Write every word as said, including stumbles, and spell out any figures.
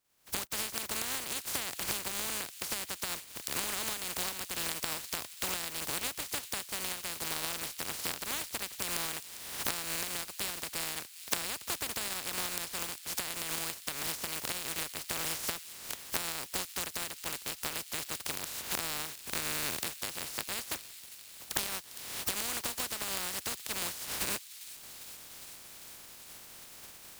Mutta siis niinku mä en itse, niinku mun se tota, mun oma niinku ammatillinen tausta tulee niinku yliopistosta, että sen jälkeen kun mä oon valmistunut sieltä maisteriksi, niin mä oon ähm, mennyt aika pian tekemään äh, jatko-opintoja ja mä oon myös ollut sitä ennen muissa tämmöisissä niinku ei-yliopistollisissa äh, kulttuuri- taidepolitiikkaan liittyvissä tutkimusyhteisöissä töissä. Ja, ja mun koko tavallaan se tutkimus